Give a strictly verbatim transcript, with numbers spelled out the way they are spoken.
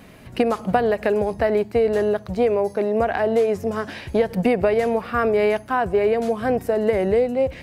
كما قبل لك المونتاليتي القديمه وكل المراه اللي يلزمها يا طبيبه يا محاميه يا قاضيه يا مهندسه. لا لا لا